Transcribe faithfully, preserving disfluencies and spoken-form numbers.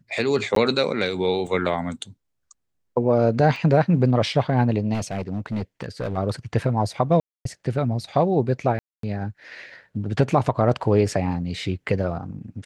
حلو الحوار ده ولا يبقى اوفر لو عملته؟ هو ده ده احنا بنرشحه يعني للناس عادي. ممكن يت- العروسة تتفق مع أصحابها والناس تتفق مع أصحابه، وبيطلع يعني بتطلع فقرات كويسة يعني شيك كده.